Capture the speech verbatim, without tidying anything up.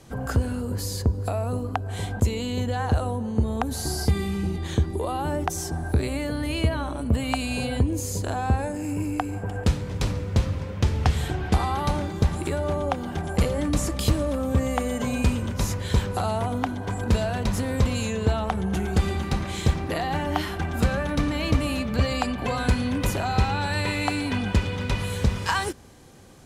Close, oh, did I almost see what's really on the inside? All your insecurities, all the dirty laundry, never made me blink one time. I'm